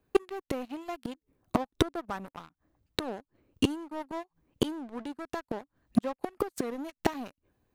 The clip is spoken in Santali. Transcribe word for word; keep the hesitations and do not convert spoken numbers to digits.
ᱨᱮ ᱛᱟᱦᱮᱱ ᱞᱟᱹᱜᱤᱫ ᱚᱠᱛᱚ ᱫᱚ ᱵᱟᱹᱱᱩᱜᱼᱟ᱾ ᱛᱚ ᱤᱧ ᱜᱚᱜᱚ, ᱤᱧ ᱵᱩᱰᱤᱜᱚ ᱛᱟᱠᱚ ᱡᱚᱠᱷᱚᱱ ᱠᱚ ᱥᱮᱨᱮᱧᱮᱫ ᱛᱟᱦᱮᱸ